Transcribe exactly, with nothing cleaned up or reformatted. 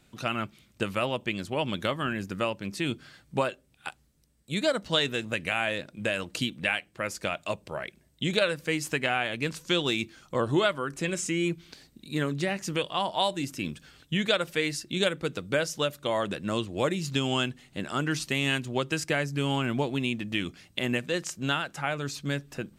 kind of developing as well. McGovern is developing too. But you got to play the, the guy that'll keep Dak Prescott upright. You got to face the guy against Philly or whoever, Tennessee, you know, Jacksonville, all, all these teams. You got to face, you got to put the best left guard that knows what he's doing and understands what this guy's doing and what we need to do. And if it's not Tyler Smith to,